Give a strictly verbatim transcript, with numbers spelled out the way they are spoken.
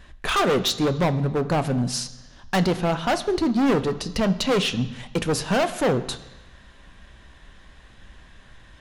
Courage the abominable governess, and if her husband had yielded to temptation, it was her fault.